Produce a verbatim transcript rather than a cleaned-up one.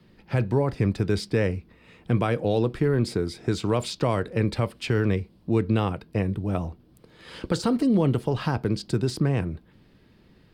had brought him to this day, and by all appearances, his rough start and tough journey would not end well. But something wonderful happens to this man.